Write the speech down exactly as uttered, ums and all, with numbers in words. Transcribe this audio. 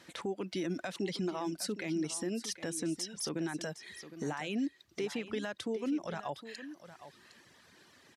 Defibrillatoren, die im öffentlichen Raum zugänglich sind. Das sind sogenannte Laiendefibrillatoren oder auch